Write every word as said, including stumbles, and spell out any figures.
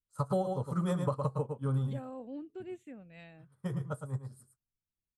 サポートフルメンバーをよにん。いや、本当ですよね。年始です。